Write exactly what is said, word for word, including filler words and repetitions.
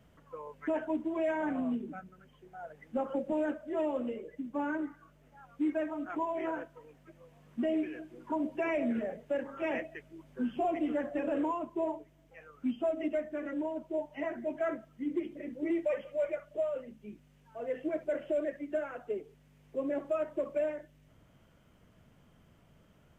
Dopo due anni la popolazione Ivan viveva ancora nei container, perché i soldi del terremoto i soldi del terremoto Erdogan li distribuiva ai suoi accoliti, alle sue persone fidate, come ha fatto per